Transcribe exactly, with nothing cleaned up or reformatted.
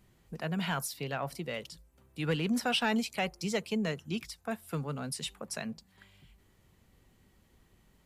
mit einem Herzfehler auf die Welt. Die Überlebenswahrscheinlichkeit dieser Kinder liegt bei fünfundneunzig Prozent.